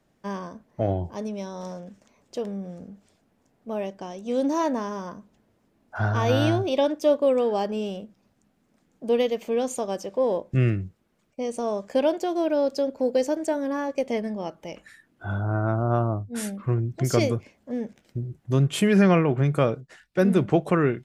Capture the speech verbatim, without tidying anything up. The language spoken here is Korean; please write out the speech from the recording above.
아, 어, 아니면 좀 뭐랄까 윤하나 아이유 아, 이런 쪽으로 많이 노래를 불렀어가지고 음, 그래서 그런 쪽으로 좀 곡을 선정을 하게 되는 것 같아. 아, 음, 그럼, 그러니까 혹시 너, 음, 넌 취미생활로 그러니까 밴드 음, 보컬을